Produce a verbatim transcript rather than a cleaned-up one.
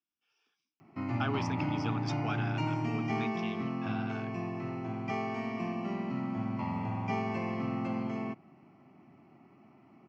I always think of New Zealand as quite a, a forward-thinking uh,